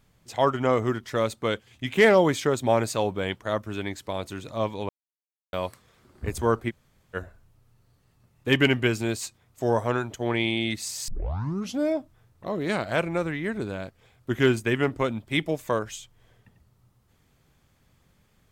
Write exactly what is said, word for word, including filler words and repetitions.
It's hard to know who to trust, but you can't always trust Monticello Bank, proud presenting sponsors of L L. It's where people are. They've been in business for one hundred twenty years now. Oh, yeah, add another year to that because they've been putting people first.